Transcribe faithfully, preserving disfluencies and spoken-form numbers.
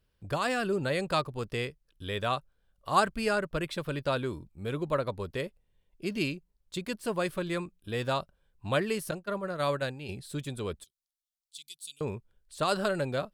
గాయాలు నయం కాకపోతే లేదా ఆర్పిఆర్ పరీక్ష ఫలితాలు మెరుగుపడకపోతే, ఇది చికిత్స వైఫల్యం లేదా మళ్ళీ సంక్రమణ రావడాన్ని సూచించవచ్చు, చికిత్సను సాధారణంగా